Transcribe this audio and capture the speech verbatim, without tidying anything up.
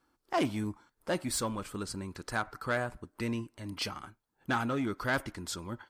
Hey you, thank you so much for listening to Tap the Craft with Denny and John. Now I know you're a crafty consumer,